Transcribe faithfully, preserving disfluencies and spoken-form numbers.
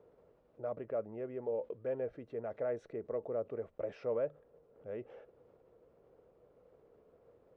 Napríklad neviem o benefite na krajskej prokuratúre v Prešove. Hej.